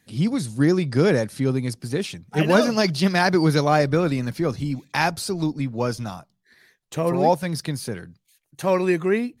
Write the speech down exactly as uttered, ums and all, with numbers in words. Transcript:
he was really good at fielding his position. It wasn't like Jim Abbott was a liability in the field. He absolutely was not. Totally. For all things considered. Totally agree.